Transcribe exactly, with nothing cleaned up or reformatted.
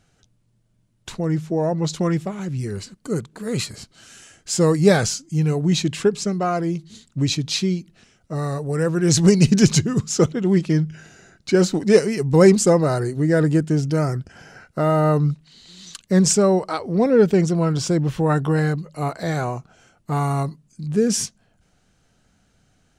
twenty-four, almost twenty-five years. Good gracious. So, yes, you know, we should trip somebody. We should cheat, uh, whatever it is we need to do so that we can just yeah, blame somebody. We got to get this done. Um, and so uh, one of the things I wanted to say before I grab uh, Al, um, this